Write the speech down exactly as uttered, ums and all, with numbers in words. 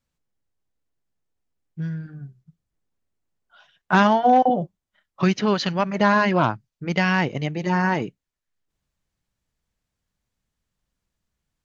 อืมเอาเฮ้ยเธอฉันว่าไม่ได้ว่ะไม่ได้อันเนี้ยไม่ได้